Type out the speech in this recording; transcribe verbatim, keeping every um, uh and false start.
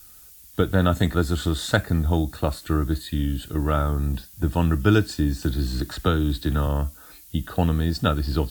But then I think there's a sort of second whole cluster of issues around the vulnerabilities that is exposed in our economies. Now, this is